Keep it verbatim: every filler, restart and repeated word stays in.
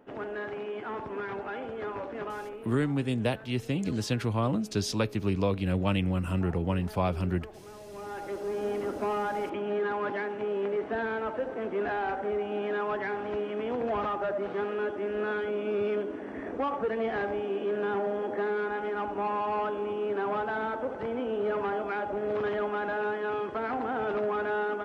Room within that, do you think, in the Central Highlands to selectively log, you know, one in one hundred or one in five hundred? واغفر لأبي إنه كان من الضالين ولا تخزني يوم يبعثون يوم لا ينفع مال ولا